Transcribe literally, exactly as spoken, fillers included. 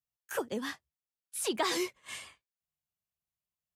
これは違う。